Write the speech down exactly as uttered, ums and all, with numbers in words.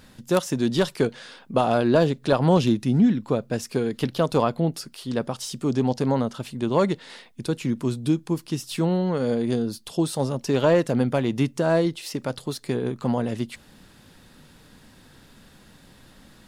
C'est de dire que bah, là, j'ai, clairement, j'ai été nul, quoi, parce que quelqu'un te raconte qu'il a participé au démantèlement d'un trafic de drogue, et toi, tu lui poses deux pauvres questions, euh, trop sans intérêt, t'as même pas les détails, tu sais pas trop ce que, comment elle a vécu.